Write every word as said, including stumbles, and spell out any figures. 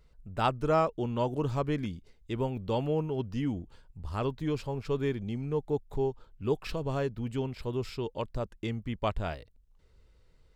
দাদরা ও নগর হাভেলি এবং দমন ও দিউ ভারতীয় সংসদের নিম্নকক্ষ লোকসভায় দুজন সদস্য অর্থাৎ এমপি পাঠায়।